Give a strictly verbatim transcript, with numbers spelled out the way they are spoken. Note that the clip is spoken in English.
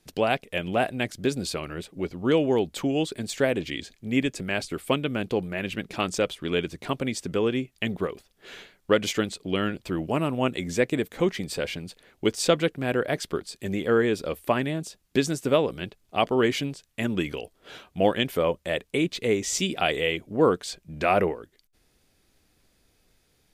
Black and Latinx business owners with real-world tools and strategies needed to master fundamental management concepts related to company stability and growth. Registrants learn through one-on-one executive coaching sessions with subject matter experts in the areas of finance, business development, operations, and legal. More info at H A C I A works dot org.